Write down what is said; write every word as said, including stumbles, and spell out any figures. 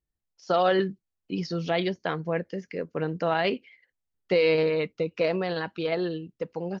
sol y sus rayos tan fuertes que de pronto hay, te, te quemen la piel, te pongas